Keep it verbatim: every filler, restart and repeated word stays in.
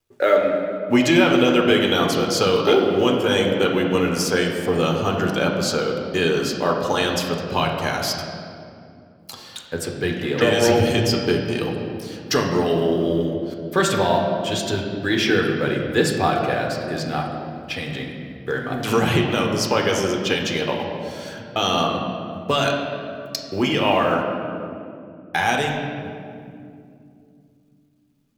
Um, we do have another big announcement. So, uh, one thing that we wanted to say for the hundredth episode is our plans for the podcast. It's a big deal. It is, it's a big deal. Drum roll. First of all, just to reassure everybody, this podcast is not changing very much. Right. No, this podcast isn't changing at all. Um, but we are adding